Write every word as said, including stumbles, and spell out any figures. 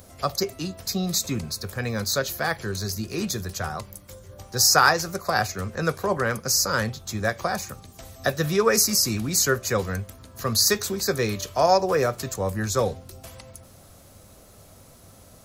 Up to eighteen students, depending on such factors as the age of the child, the size of the classroom, and the program assigned to that classroom. At the V O A C C, we serve children from six weeks of age all the way up to twelve years old.